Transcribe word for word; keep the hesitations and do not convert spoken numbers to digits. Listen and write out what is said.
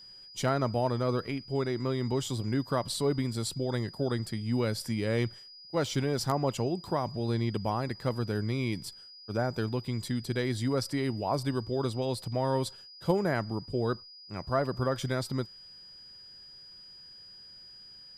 China bought another eight point eight million bushels of new crop soybeans this morning, according to U S D A. The question is, how much old crop will they need to buy to cover their needs? For that, they're looking to today's U S D A W A S D report as well as tomorrow's CONAB report. Now, private production estimates